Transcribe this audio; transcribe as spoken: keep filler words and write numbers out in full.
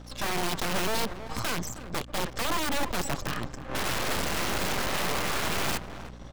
جامعه خاص به اقدام رو پاسخ دهد.